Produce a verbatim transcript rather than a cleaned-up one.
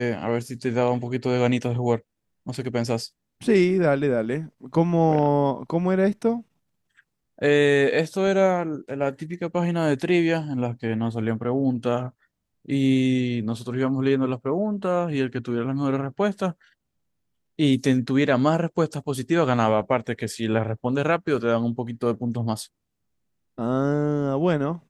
eh, a ver si te daba un poquito de ganitas de jugar. No sé qué pensás. Sí, dale, dale. Bueno. ¿Cómo, cómo era esto? Eh, esto era l- la típica página de trivia en la que nos salían preguntas y nosotros íbamos leyendo las preguntas y el que tuviera las mejores respuestas y ten- tuviera más respuestas positivas ganaba. Aparte que si las respondes rápido te dan un poquito de puntos más. Ah, bueno.